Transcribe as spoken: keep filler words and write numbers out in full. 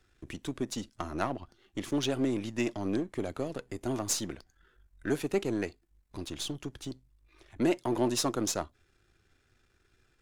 puis tout petit à un arbre, ils font germer l'idée en eux que la corde est invincible. Le fait est qu'elle l'est, quand ils sont tout petits. Mais en grandissant comme ça,